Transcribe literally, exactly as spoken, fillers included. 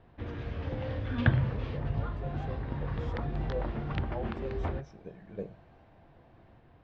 毛尖生属的鱼类。